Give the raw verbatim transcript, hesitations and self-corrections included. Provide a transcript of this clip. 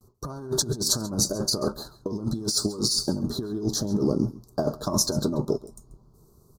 Prior to his term as exarch, Olympius was an imperial chamberlain at Constantinople.